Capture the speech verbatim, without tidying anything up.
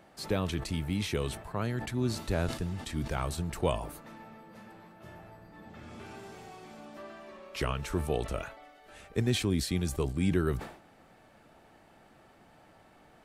nostalgia T V shows prior to his death in two thousand twelve. John Travolta, initially seen as the leader of